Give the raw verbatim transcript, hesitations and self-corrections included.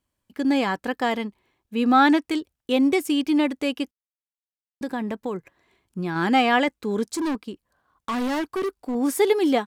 ക്കുന്ന യാത്രക്കാരൻ വിമാനത്തിൽ എൻറെ സീറ്റിനടുത്തേക്ക് കണ്ടപ്പോൾ ഞാൻ അയാളെ തുറിച്ചുനോക്കി. അയാൾക്ക് ഒരു കൂസലുമില്ല.